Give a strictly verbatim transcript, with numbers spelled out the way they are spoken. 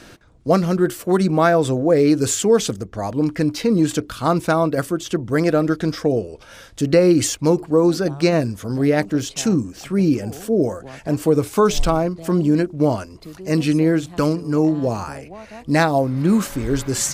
one hundred forty miles away, the source of the problem continues to confound efforts to bring it under control. Today, smoke rose again from reactors two, three, and four, and for the first time from Unit one. Engineers don't know why. Now, new fears the